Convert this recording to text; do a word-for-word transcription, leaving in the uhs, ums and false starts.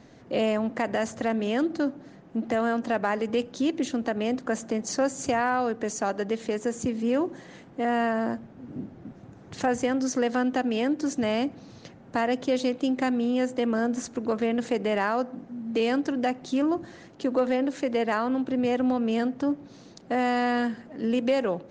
é um cadastramento, então é um trabalho de equipe, juntamente com assistente social e pessoal da Defesa Civil, é, fazendo os levantamentos, né, para que a gente encaminhe as demandas para o governo federal dentro daquilo que o governo federal, num primeiro momento, uh, liberou.